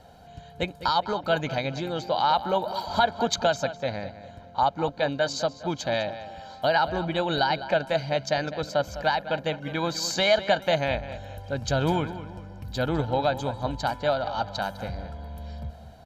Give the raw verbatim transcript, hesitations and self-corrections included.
लेकिन आप लोग कर दिखाएंगे। जी दोस्तों, आप लोग हर कुछ कर सकते हैं, आप लोग के अंदर सब कुछ है। अगर आप लोग वीडियो को लाइक करते हैं, चैनल को सब्सक्राइब करते हैं, वीडियो को शेयर करते हैं, तो जरूर जरूर होगा जो हम चाहते हैं और आप चाहते हैं।